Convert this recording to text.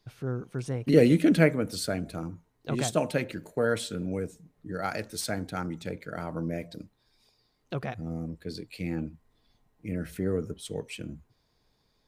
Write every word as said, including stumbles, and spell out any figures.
for, for zinc? Yeah, you can take them at the same time. You okay. just don't take your quercetin with your at the same time you take your ivermectin. Okay. Because um, it can interfere with absorption.